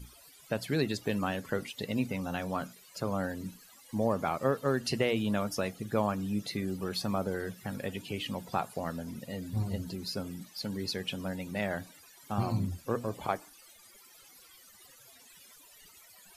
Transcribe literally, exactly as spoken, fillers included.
that's really just been my approach to anything that I want to learn more about. Or, or today, you know, it's like to go on YouTube or some other kind of educational platform and, and, mm. and do some, some research and learning there. Um, mm. or, or pod.